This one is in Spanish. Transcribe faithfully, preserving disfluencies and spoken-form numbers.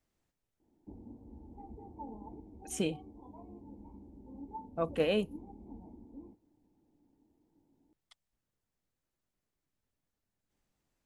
Sí, ok.